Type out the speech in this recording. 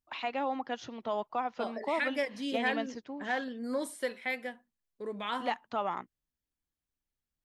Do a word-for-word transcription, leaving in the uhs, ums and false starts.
حاجة هو ما كانش متوقعها في اه المقابل، الحاجة دي يعني ما هل نسيتوش. هل نص الحاجة، ربعها؟ لا طبعا.